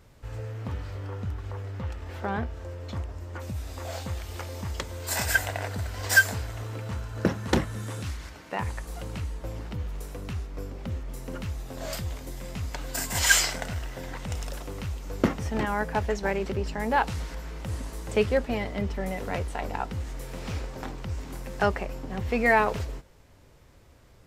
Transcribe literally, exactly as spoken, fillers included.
Front. Back. So now our cuff is ready to be turned up. Take your pant and turn it right side out. Okay, now figure out